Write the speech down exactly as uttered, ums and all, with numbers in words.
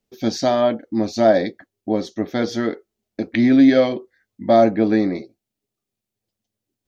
facade mosaic was Professor Giulio Bargellini.